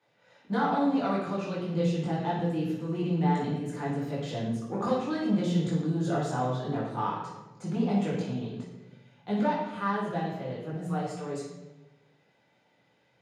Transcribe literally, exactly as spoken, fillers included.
Not only are we culturally conditioned to have empathy for the leading men in these kinds of fictions, we're culturally conditioned to lose ourselves in their plot, to be entertained. And Brett has benefited from his life stories.